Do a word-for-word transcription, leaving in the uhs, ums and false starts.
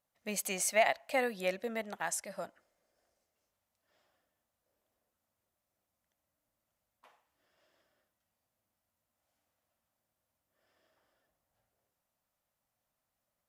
Hvis det er svært, kan du hjælpe med den raske hånd.